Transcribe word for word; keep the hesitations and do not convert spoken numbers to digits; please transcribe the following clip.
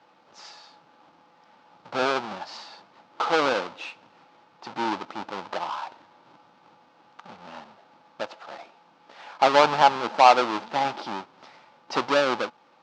boldness, courage to be the people of God. Amen. Let's pray. Our Lord and Heavenly Father, we thank you today that